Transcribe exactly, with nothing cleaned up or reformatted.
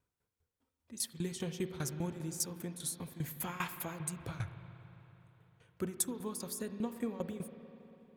This relationship has molded itself into something far, far deeper. But the two of us have said nothing while being